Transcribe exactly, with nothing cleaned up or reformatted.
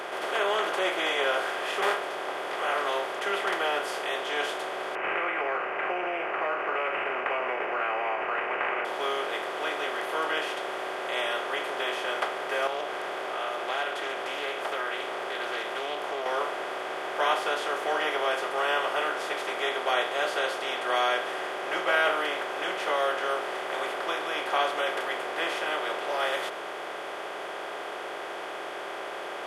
I wanted to take a uh, short, I don't know, two or three minutes and just show you our total card production bundle we're now offering, which would include a completely refurbished and reconditioned Dell uh, Latitude D eight thirty. It is a dual-core processor, four gigabytes of RAM, one hundred sixty gigabyte S S D drive, new battery, new charger, and we completely cosmetically recondition it. We apply extra